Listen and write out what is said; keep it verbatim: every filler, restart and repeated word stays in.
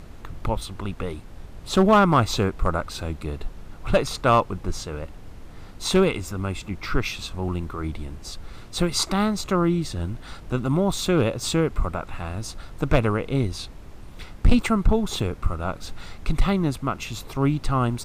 could possibly be. So why are my suet products so good? Well, let's start with the suet. Suet is the most nutritious of all ingredients, so it stands to reason that the more suet a suet product has, the better it is. Peter and Paul suet products contain as much as three times